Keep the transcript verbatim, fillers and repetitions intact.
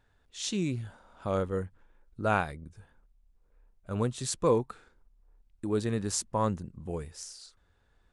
She, however, lagged, and when she spoke, it was in a despondent voice.